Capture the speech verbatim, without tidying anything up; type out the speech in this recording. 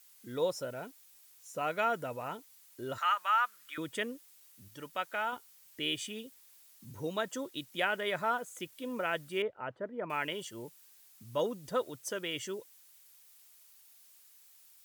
लोसर, सागादवा, ल्हाबाब्ड्यूचेन्, द्रुपका, तेशी, भुमचु इत्यादयः सिक्किम् राज्ये आचर्यमाणेषु बौद्ध उत्सवेषु